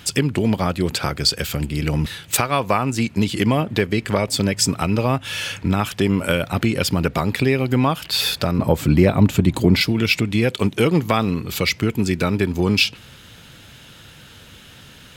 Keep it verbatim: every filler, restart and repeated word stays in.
Im Domradio Tagesevangelium. Pfarrer waren Sie nicht immer. Der Weg war zunächst ein anderer. Nach dem äh, Abi erstmal eine Banklehre gemacht, dann auf Lehramt für die Grundschule studiert und irgendwann verspürten Sie dann den Wunsch,